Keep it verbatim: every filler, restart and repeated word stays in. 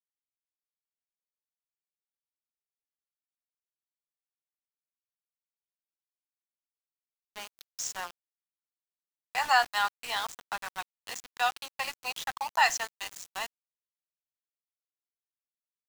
Verdade, né? Uma criança pagar uma coisa desse, pior que infelizmente acontece às vezes, né?